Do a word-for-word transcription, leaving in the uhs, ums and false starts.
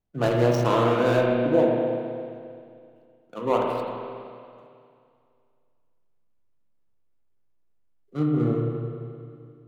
Mas minha sauna é muito bom. Eu gosto. Uhum.